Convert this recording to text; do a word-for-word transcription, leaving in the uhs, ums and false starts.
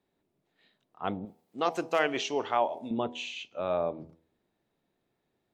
I'm not entirely sure how much um,